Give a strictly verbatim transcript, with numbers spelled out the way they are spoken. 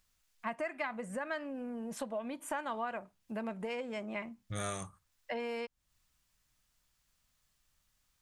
هترجع بالزمن سبعمية سنة ورا، ده مبدئيا يعني. اه إيه